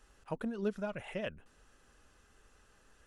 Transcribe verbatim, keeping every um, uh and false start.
How can it live without a head?